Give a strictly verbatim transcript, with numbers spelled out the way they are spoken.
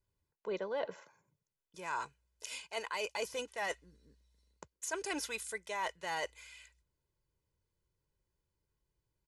way to live. Yeah. And I, I think that sometimes we forget that